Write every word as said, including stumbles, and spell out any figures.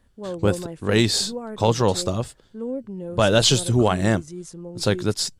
well, with well, friend, race, cultural okay. stuff. Lord knows but that's just who I am. It's like, that's